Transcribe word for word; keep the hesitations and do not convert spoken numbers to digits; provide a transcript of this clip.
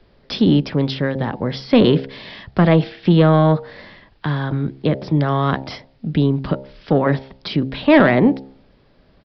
T to ensure that we're safe, but I feel um, it's not being put forth to parent